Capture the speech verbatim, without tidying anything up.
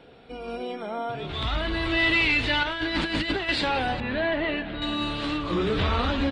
मेरी जान तुझ में शाद रहे तू।